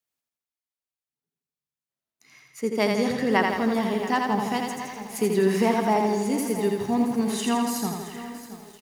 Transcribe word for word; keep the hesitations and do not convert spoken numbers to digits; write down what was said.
C'est-à-dire que la première étape, en fait, c'est de verbaliser, c'est de prendre conscience